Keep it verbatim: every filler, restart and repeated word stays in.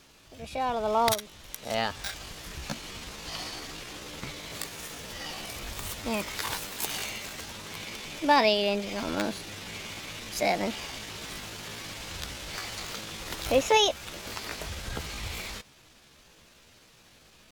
Fish out of the log. Yeah. Yeah. About eight inches almost. Seven. Pretty sweet.